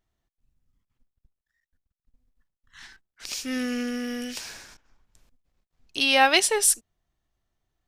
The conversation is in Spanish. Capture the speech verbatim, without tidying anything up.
Mm, y a veces